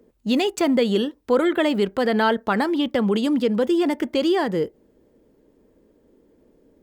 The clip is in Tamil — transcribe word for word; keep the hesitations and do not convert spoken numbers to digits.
இணைச் சந்தையில் பொருள்களை விற்பதனால் பணம் ஈட்ட முடியும் என்பது எனக்குத் தெரியாது.